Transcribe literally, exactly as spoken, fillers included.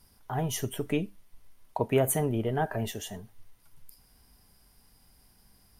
Hain sutsuki, kopiatzen direnak hain zuzen.